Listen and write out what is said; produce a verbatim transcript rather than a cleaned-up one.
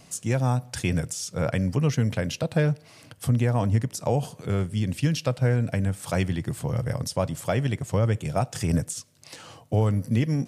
Gera Trenitz, einen wunderschönen kleinen Stadtteil von Gera. Und hier gibt es auch, wie in vielen Stadtteilen, eine freiwillige Feuerwehr. Und zwar die Freiwillige Feuerwehr Gera Trenitz. Und neben